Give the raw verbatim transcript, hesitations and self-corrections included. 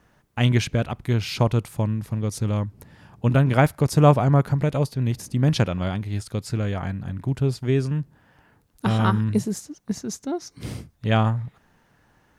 eingesperrt, abgeschottet von, von Godzilla. Und dann greift Godzilla auf einmal komplett aus dem Nichts die Menschheit an, weil eigentlich ist Godzilla ja ein, ein gutes Wesen. Aha, ähm, ist, es, ist es das? Ja.